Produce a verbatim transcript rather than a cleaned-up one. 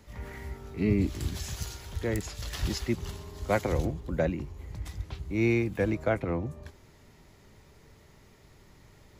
ये इसका स्टिप काट रहा हूँ, डाली, ये डाली काट रहा हूँ।